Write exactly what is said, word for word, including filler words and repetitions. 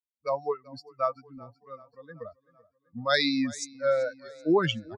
dar uma, uma estudada de novo para lembrar. Mas uh, hoje, a